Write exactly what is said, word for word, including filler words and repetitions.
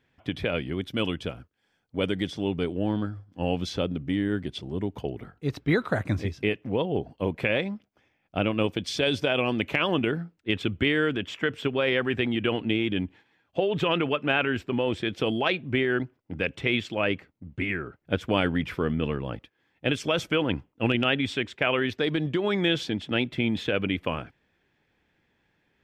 to tell you. It's Miller time. Weather gets a little bit warmer. All of a sudden, the beer gets a little colder. It's beer cracking season. It, it whoa, okay. I don't know if it says that on the calendar. It's a beer that strips away everything you don't need and holds on to what matters the most. It's a light beer that tastes like beer. That's why I reach for a Miller Lite. And it's less filling, only ninety-six calories. They've been doing this since nineteen seventy-five.